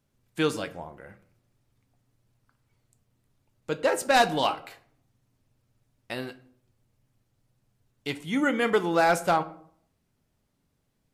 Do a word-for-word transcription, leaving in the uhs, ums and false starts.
Feels like longer. But that's bad luck. And if you remember the last time